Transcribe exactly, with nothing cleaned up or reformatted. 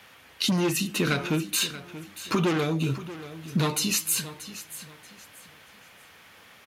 kinésithérapeute, podologue, dentiste.